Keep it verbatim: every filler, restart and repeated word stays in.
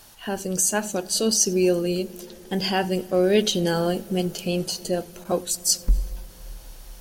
Having suffered so severely, and having originally maintained their posts.